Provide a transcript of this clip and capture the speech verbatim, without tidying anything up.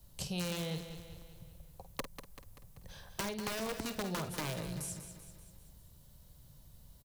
can't. I know people want friends.